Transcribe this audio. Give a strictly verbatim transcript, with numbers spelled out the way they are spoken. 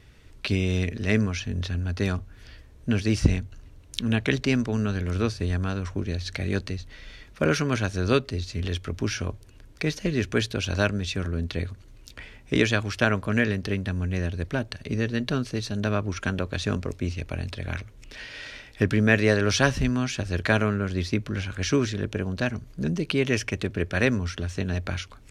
que leemos en San Mateo, nos dice: en aquel tiempo uno de los doce, llamados Judas Iscariotes, fue a los sumos sacerdotes y les propuso: ¿qué estáis dispuestos a darme si os lo entrego? Ellos se ajustaron con él en treinta monedas de plata, y desde entonces andaba buscando ocasión propicia para entregarlo. El primer día de los ácimos se acercaron los discípulos a Jesús y le preguntaron: ¿dónde quieres que te preparemos la cena de Pascua?